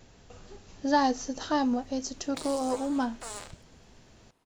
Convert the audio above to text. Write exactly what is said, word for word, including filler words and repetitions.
That's time is to go a woman.